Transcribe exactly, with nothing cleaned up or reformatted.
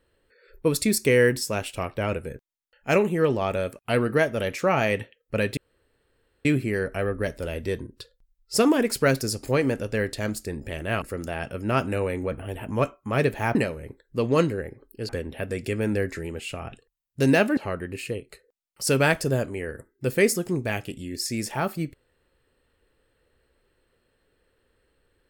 but was too scared slash talked out of it. I don't hear a lot of, I regret that I tried, but I do, do hear, I regret that I didn't. Some might express disappointment that their attempts didn't pan out from that of not knowing what might, ha- what might have happened. Knowing, the wondering, has been had they given their dream a shot. The never is harder to shake. So back to that mirror. The face looking back at you sees how few